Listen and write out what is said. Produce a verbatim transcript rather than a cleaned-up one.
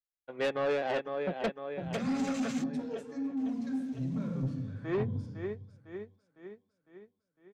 También odia, también odia, también odia. Sí, sí, sí, sí, sí, sí.